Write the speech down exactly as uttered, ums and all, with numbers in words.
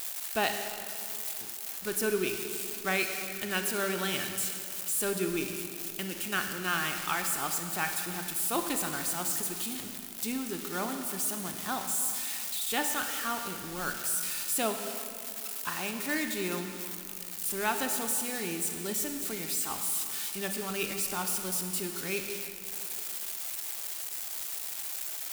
But, but so do we, right? And that's where we land. So do we. And we cannot deny ourselves. In fact, we have to focus on ourselves because we can't do the growing for someone else. It's just not how it works. So I encourage you, throughout this whole series, listen for yourself. You know, if you want to get your spouse to listen to, great.